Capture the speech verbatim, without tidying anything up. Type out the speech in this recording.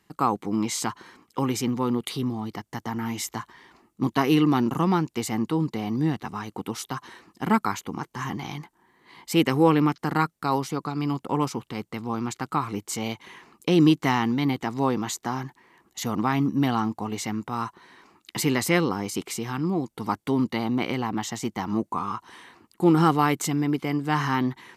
Kaupungissa olisin voinut himoita tätä naista, mutta ilman romanttisen tunteen myötävaikutusta, rakastumatta häneen. Siitä huolimatta rakkaus, joka minut olosuhteiden voimasta kahlitsee, ei mitään menetä voimastaan. Se on vain melankolisempaa, sillä sellaisiksihan muuttuvat tunteemme elämässä sitä mukaan, kun havaitsemme, miten vähän